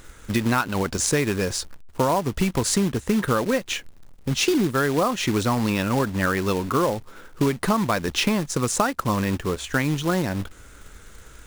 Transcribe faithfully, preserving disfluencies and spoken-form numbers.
did not know what to say to this, for all the people seemed to think her a witch, and she knew very well she was only an ordinary little girl who had come by the chance of a cyclone into a strange land.